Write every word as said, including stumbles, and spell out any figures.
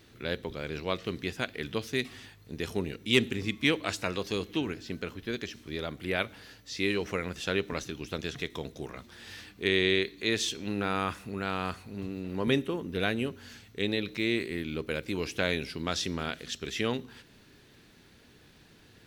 La época de riesgo alto empieza el doce de junio y, en principio, hasta el doce de octubre, sin perjuicio de que se pudiera ampliar si ello fuera necesario por las circunstancias que concurran. Eh, es una, una, un momento del año en el que el operativo está en su máxima expresión.